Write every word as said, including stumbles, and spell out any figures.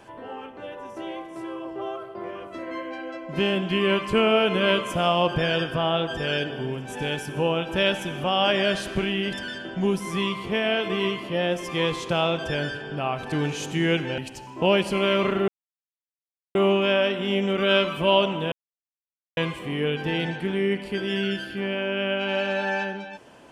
Wenn dir töne Zauber walten, uns des Wortes Weihe spricht, muss sich Herrliches gestalten, Nacht und Stürme nicht. Äußere Ruhe, innere Wonne für den Glücklichen.